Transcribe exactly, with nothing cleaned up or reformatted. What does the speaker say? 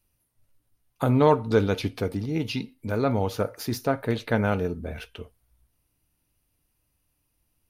A nord della città di Liegi, dalla Mosa si stacca il canale Alberto.